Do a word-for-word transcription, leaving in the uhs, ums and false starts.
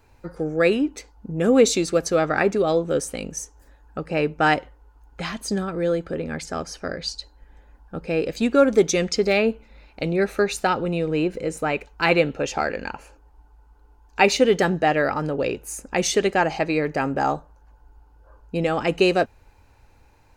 great, no issues whatsoever. I do all of those things. Okay. But that's not really putting ourselves first. Okay. If you go to the gym today and your first thought when you leave is like, I didn't push hard enough. I should have done better on the weights. I should have got a heavier dumbbell. You know, I gave up